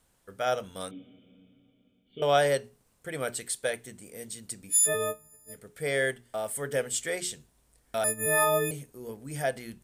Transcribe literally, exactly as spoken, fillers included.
for about a month. So I had pretty much expected the engine to be and prepared uh, for demonstration. Uh, we had to